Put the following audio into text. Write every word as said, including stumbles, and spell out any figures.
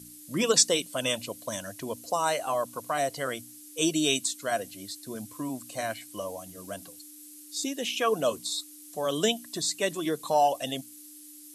real estate financial planner to apply our proprietary eighty-eight strategies to improve cash flow on your rentals. See the show notes for a link to schedule your call and